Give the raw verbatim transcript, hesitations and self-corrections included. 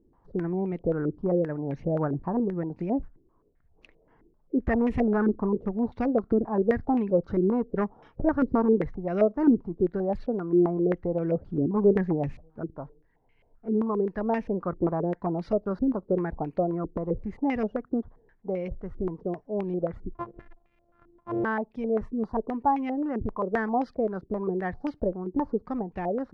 Astronomía y Meteorología de la Universidad de Guadalajara. Muy buenos días. Y también saludamos con mucho gusto al doctor Alberto Nigoche-Netro, profesor e investigador del Instituto de Astronomía y Meteorología. Muy buenos días, doctor. En un momento más se incorporará con nosotros el doctor Marco Antonio Pérez Cisneros, rector de este centro universitario. A quienes nos acompañan les recordamos que nos pueden mandar sus preguntas, sus comentarios,